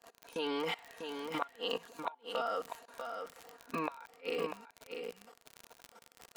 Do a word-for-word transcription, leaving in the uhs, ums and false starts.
king, king money, money of, of my, my